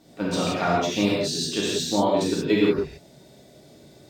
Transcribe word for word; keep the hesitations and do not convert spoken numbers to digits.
happens on college campuses, just as long as the bigger